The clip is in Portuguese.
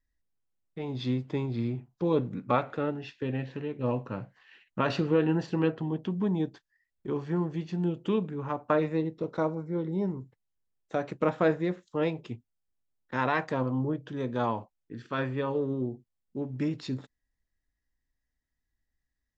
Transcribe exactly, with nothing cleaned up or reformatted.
Entendi, entendi. Pô, bacana, experiência legal, cara. Eu acho o violino um instrumento muito bonito. Eu vi um vídeo no YouTube, o rapaz ele tocava violino, só que para fazer funk. Caraca, muito legal. Ele fazia o, o beat